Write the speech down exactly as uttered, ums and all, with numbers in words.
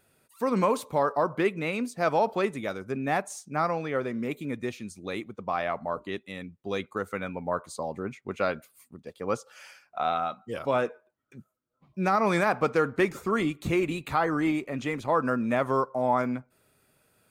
for the most part, our big names have all played together. The Nets, not only are they making additions late with the buyout market in Blake Griffin and LaMarcus Aldridge, which I ridiculous. Uh, yeah. But not only that, but their big three, K D, Kyrie, and James Harden, are never on